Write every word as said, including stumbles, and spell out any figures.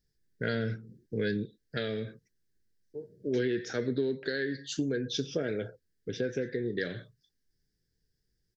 那我们呃，我我也差不多该出门吃饭了，我下次再跟你聊。